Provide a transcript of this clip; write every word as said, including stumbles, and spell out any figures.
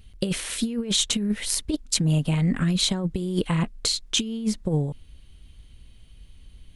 If you wish to speak to me again, I shall be at G's ball.